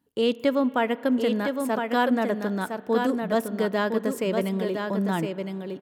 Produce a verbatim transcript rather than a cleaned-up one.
ഏറ്റവും പഴക്കം ചെന്ന സർക്കാർ നടത്തുന്ന പൊതു ബസ് ഗതാഗത സേവനങ്ങളിൽ ഒന്നാണ്.